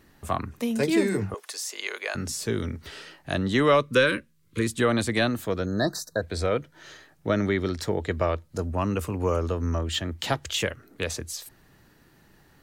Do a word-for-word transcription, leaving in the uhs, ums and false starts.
Fun. Thank, Thank you. you. Hope to see you again soon. And you out there, please join us again for the next episode when we will talk about the wonderful world of motion capture. Yes, it's